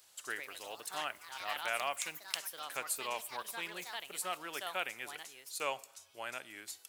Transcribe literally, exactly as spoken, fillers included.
scrapers all the time. Not a bad option. Cuts it off more cleanly, but it's not really cutting, is it? So why not use